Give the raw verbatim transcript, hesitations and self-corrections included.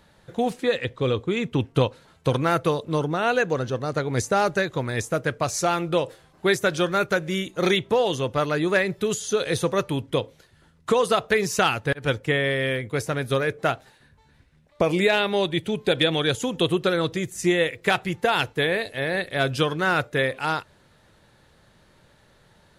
Cuffie, eccolo qui, tutto tornato normale. Buona giornata, come state? Come state passando questa giornata di riposo per la Juventus e soprattutto cosa pensate? Perché in questa mezz'oretta parliamo di tutte, abbiamo riassunto tutte le notizie capitate eh, e aggiornate a